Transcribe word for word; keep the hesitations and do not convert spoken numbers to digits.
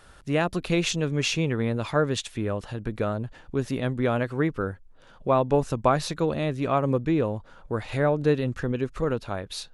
The application of machinery in the harvest field had begun with the embryonic reaper, while both the bicycle and the automobile were heralded in primitive prototypes.